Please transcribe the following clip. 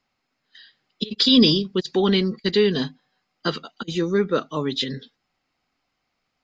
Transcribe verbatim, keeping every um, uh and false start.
Yekini was born in Kaduna, of Yoruba origin.